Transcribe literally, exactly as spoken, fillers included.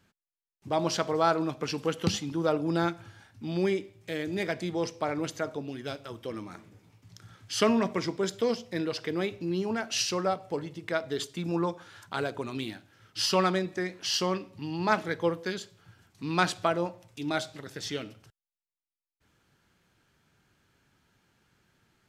vamos a aprobar unos presupuestos, sin duda alguna, muy eh, negativos para nuestra comunidad autónoma. Son unos presupuestos en los que no hay ni una sola política de estímulo a la economía. Solamente son más recortes, más paro y más recesión.